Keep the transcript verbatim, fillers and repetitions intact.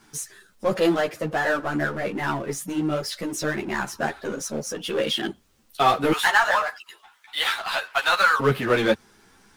looking like the better runner right now is the most concerning aspect of this whole situation. Uh, there was another one, rookie. Yeah, another rookie running back